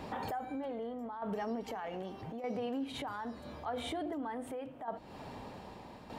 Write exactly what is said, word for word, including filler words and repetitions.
तप में लीन माँ ब्रह्मचारिणी। यह देवी शांत और शुद्ध मन से तप